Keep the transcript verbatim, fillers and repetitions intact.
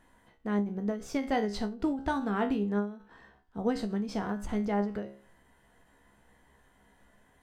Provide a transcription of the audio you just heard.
那你们的现在的程度到哪里呢？啊，为什么你想要参加这个